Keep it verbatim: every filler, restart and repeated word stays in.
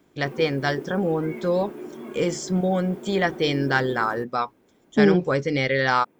la tenda al tramonto e smonti la tenda all'alba, cioè non Mm, puoi tenere la